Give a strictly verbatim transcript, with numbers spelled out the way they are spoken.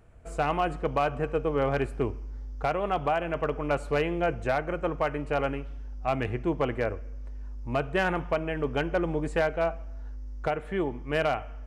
సామాజిక బాధ్యతతో వ్యవహరిస్తూ కరోనా బారిన పడకుండా స్వయంగా జాగ్రత్తలు పాటించాలని ఆమె హితవు పలికారు. మధ్యాహ్నం పన్నెండు గంటలు ముగిశాక కర్ఫ్యూ మేర